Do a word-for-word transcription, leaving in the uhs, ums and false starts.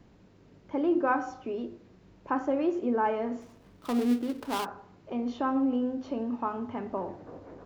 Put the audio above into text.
Telegraph Street Pasir Ris Elias Community Club and Shuang Lin Cheng Huang Temple